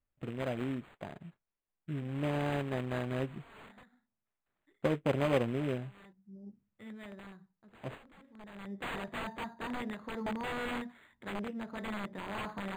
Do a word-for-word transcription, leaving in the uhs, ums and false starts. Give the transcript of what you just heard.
primera vista. No, no, no, no. Soy por no dormir. Es verdad. Estás de mejor humor, rendir mejor en el trabajo, en la